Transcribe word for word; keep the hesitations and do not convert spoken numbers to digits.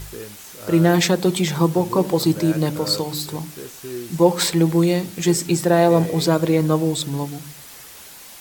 Prináša totiž hlboko pozitívne posolstvo. Boh sľubuje, že s Izraelom uzavrie novú zmluvu.